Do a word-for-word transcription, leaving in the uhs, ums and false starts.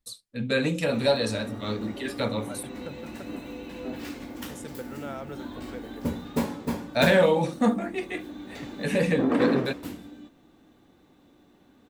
البلالين كانت غاليه ساعتها، فالكيس كانت ارخص. تحس البالونه عامله زي القنبله كده. ايوه. البلالين